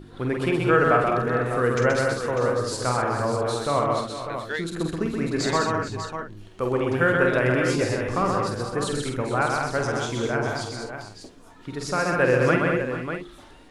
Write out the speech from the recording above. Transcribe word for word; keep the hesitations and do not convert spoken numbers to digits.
When the king heard about the demand for a dress the color of the sky and all its stars, he was completely disheartened. But when he heard that Dionysia had promised that this would be the last present she would ask, he decided that it might